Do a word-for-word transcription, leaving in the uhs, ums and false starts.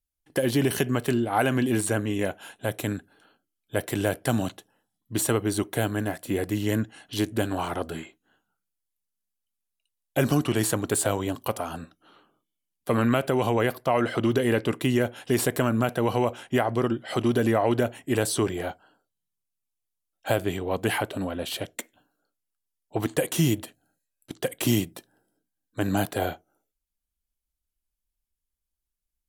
تأجيل خدمة العلم الإلزامية، لكن لكن لا تمت بسبب زكام اعتيادي جدا وعرضي. الموت ليس متساويا قطعا، فمن مات وهو يقطع الحدود إلى تركيا ليس كمن مات وهو يعبر الحدود ليعود إلى سوريا. هذه واضحة ولا شك. وبالتأكيد بالتأكيد من مات